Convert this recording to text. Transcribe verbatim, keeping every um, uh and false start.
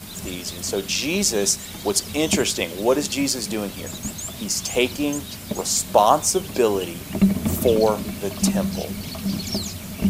these. And so Jesus, what's interesting, what is Jesus doing here? He's taking responsibility for the temple.